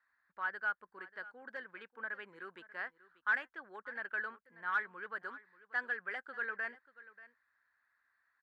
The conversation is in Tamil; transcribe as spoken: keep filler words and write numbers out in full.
பாதுகாப்பு குறித்த கூடுதல் விழிப்புணர்வை நிரூபிக்க அனைத்து ஓட்டுநர்களும் நாள் முழுவதும் தங்கள் விளக்குகளுடன்